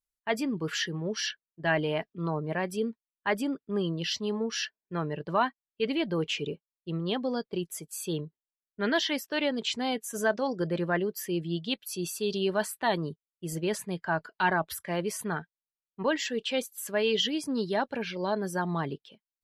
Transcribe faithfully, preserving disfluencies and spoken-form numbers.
один бывший муж, далее номер один, один нынешний муж, номер два и две дочери, и мне было тридцать семь. Но наша история начинается задолго до революции в Египте и серии восстаний, известной как «Арабская весна». Большую часть своей жизни я прожила на Замалике.